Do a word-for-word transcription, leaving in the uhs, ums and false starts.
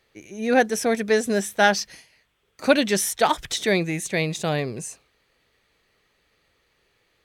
you had the sort of business that could have just stopped during these strange times.